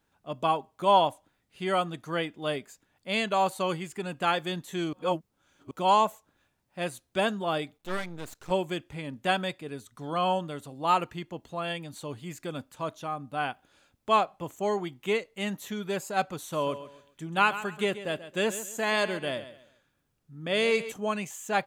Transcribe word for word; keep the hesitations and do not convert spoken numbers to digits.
about golf here on the Great Lakes. And also he's going to dive into oh, golf has been like during this COVID pandemic. It has grown. There's a lot of people playing, and so he's going to touch on that. But before we get into this episode, do not forget that this Saturday, May twenty-second,